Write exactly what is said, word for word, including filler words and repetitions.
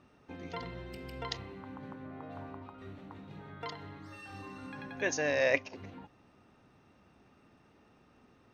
Physics!